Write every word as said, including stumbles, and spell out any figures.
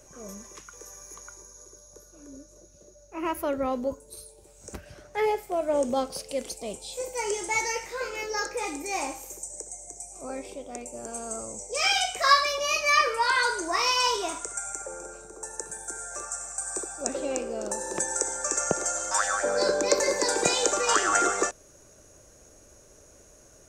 I have a Robux. I have a Robux skip stage. Sister, you better come and look at this. Where should I go? You're coming in the wrong way. Where should I go? Look, this is amazing.